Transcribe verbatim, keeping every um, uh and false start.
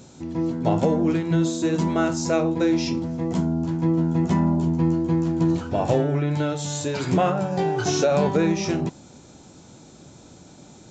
My holiness is my salvation. My holiness is my salvation.